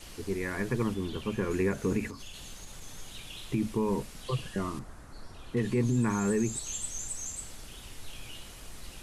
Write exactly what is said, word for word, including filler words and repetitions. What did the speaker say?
que quería el reconocimiento social obligatorio. Tipo, o sea, es que nada de